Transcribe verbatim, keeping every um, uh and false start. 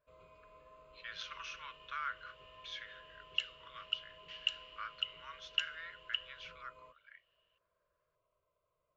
He's also dark psych- psychology at Monastery Peninsula College.